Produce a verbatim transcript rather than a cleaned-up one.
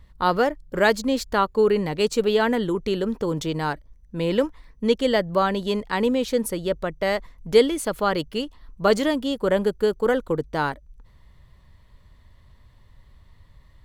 அவர் ரஜ்னிஷ் தாக்கூரின் நகைச்சுவையான லூட்டிலும் தோன்றினார், மேலும் நிகில் அத்வானியின் அனிமேஷன் செய்யப்பட்ட டெல்லி சஃபாரிக்கு பஜ்ரங்கி குரங்குக்கு குரல் கொடுத்தார்.